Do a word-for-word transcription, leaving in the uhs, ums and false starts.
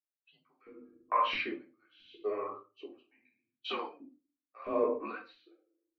people that are sharing this, uh, so to speak. So uh, let's